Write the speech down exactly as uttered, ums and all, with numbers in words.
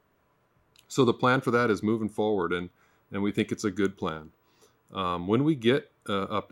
So the plan for that is moving forward, and, and we think it's a good plan. Um, when we get uh, up